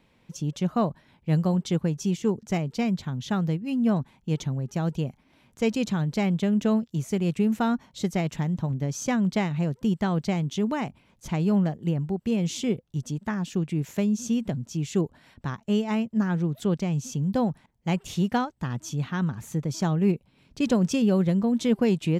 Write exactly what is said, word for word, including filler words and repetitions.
期之后，人工智慧技术在战场上的运用也成为焦点。在这场战争中，以色列军方是在传统的巷战还有地道战之外，采用了脸部辨识以及大数据分析等技术，把 A I 纳入作战行动，来提高打击哈马斯的效率。这种借由人工智慧决